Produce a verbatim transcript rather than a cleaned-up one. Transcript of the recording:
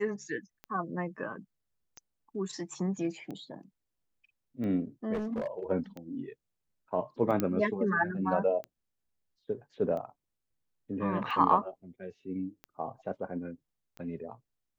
就是只唱那个故事情节取胜。嗯，没错，嗯、我很同意。好，不管怎么说，今天聊的，是的，是的，今天聊的很开心。好，下次还能和你聊。